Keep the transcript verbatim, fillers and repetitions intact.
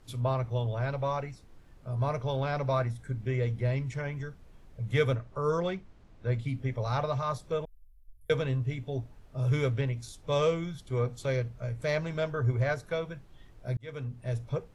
of monoclonal antibodies. Uh, monoclonal antibodies could be a game changer. Given early, they keep people out of the hospital. Given in people uh, who have been exposed to, a, say, a, a family member who has COVID, uh, given as